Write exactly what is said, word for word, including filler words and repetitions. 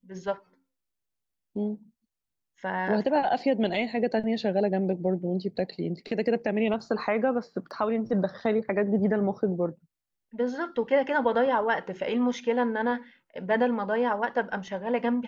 بالظبط. مم. ف وهتبقى افيد من اي حاجه تانية شغاله جنبك برضو وانتي بتاكلي. انت كده كده بتعملي نفس الحاجه بس بتحاولي انت تدخلي حاجات جديده لمخك برضو. بالظبط، وكده كده بضيع وقت، فايه المشكله ان انا بدل ما اضيع وقت ابقى مشغله جنبي